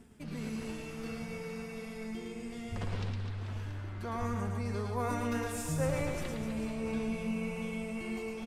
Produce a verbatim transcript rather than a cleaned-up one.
Gonna be the one that saves me.